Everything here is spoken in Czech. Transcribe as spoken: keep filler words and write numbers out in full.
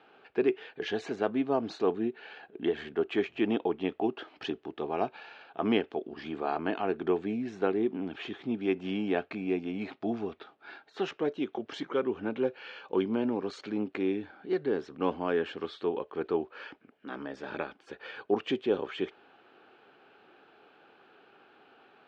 Tedy, že se zabývám slovy, jež do češtiny odněkud připutovala a my je používáme, ale kdo ví, zdali všichni vědí, jaký je jejich původ. Což platí ku příkladu hnedle o jménu rostlinky, jedné z mnoha, jež rostou a kvetou na mé zahrádce. Určitě ho všichni